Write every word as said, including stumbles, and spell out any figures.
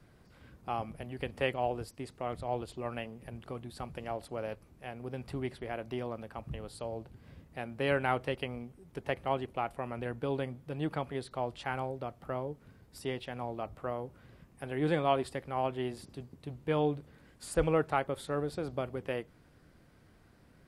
Um, and you can take all this, these products, all this learning, and go do something else with it. And within two weeks, we had a deal, and the company was sold. And they are now taking the technology platform, and they're building, the new company is called Channel dot pro, C H N L dot pro. And they're using a lot of these technologies to, to build similar type of services, but with a